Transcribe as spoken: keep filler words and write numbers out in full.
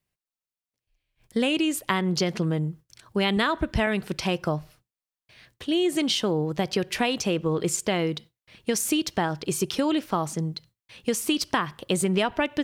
Ladies and gentlemen, we are now preparing for takeoff. Please ensure that your tray table is stowed, your seat belt is securely fastened, your seat back is in the upright